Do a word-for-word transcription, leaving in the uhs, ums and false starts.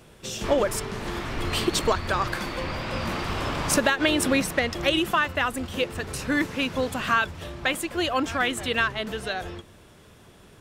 Oh, it's pitch black dark. So that means we spent eighty-five thousand kip for two people to have basically entrees, dinner and dessert.